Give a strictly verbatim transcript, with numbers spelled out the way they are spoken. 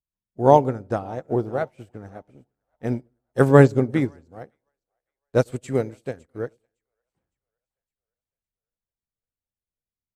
We're all going to die, or the rapture is going to happen, and everybody's going to be there, right? That's what you understand, correct?